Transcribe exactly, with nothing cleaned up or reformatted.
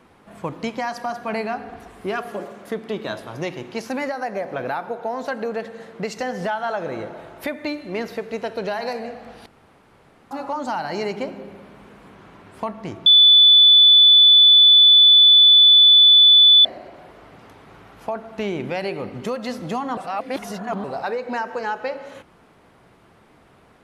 चालीस के आसपास पड़ेगा या पचास के आसपास। देखिए किस में ज़्यादा गैप लग रहा है, आपको कौन सा डिस्टेंस ज़्यादा लग रही है, पचास मीन्स पचास तक तो जाएगा ही नहीं। इसमें कौन सा आ रहा है, ये देखिए चालीस, चालीस, वेरी गुड। जो जिस जो नंबर आप एक होगा, अब एक मैं आपको यहाँ पे